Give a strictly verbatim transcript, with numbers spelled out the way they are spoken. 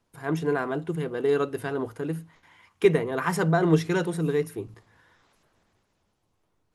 فهمش ان انا عملته، فيبقى ليه رد فعل مختلف كده يعني، على حسب بقى المشكله توصل لغايه فين.